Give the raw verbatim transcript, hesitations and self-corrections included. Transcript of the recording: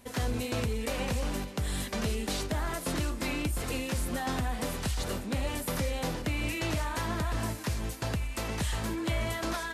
В этом мире мечтать, любить и знать, что вместе ты и я.